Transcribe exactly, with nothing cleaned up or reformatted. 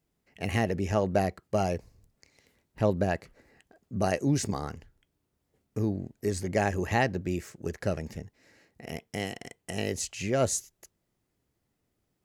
and had to be held back by held back by Usman, who is the guy who had the beef with Covington. And, and it's just